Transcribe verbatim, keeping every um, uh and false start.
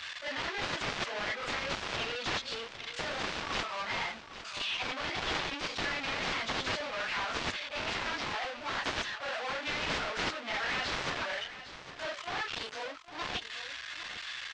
Remember this sword was very serious to keep to the horrible head, and when it came to turn their attention to the workhouse, they found out at once what ordinary folks would never have discovered. The poor people liked